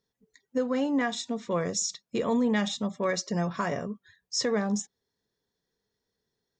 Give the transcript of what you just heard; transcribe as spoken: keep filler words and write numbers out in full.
The Wayne National Forest, the only national forest in Ohio, surrounds